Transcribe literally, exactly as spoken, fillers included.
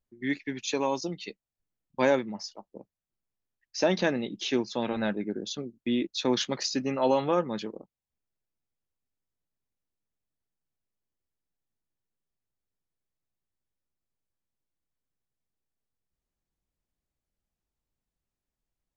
Büyük bir bütçe lazım ki. Bayağı bir masraf var. Sen kendini iki yıl sonra nerede görüyorsun? Bir çalışmak istediğin alan var mı acaba?